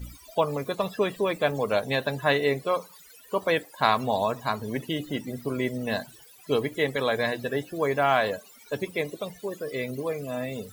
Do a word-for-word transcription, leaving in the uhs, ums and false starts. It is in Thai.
คนมันก็ต้องช่วยช่วยกันหมดอะเนี่ยทางไทยเองก็ก็ไปถามหมอถามถึงวิธีฉีดอินซูลินเนี่ยเผื่อพี่เกมเป็นอะไรนะจะได้ช่วยได้อะแต่พี่เกมก็ต้องช่วยตัวเองด้วยไง